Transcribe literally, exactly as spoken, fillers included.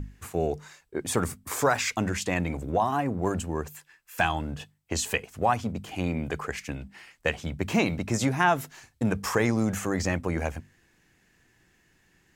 full, sort of fresh understanding of why Wordsworth found his faith, why he became the Christian that he became. Because you have, in the prelude, for example, you have